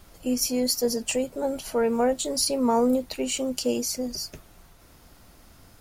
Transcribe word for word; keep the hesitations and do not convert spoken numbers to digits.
It is used as a treatment for emergency malnutrition cases.